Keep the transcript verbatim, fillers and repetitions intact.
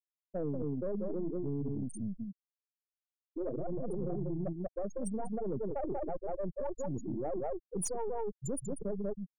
Yeah, that's just not really good. Unfortunately, right? And so, just, just,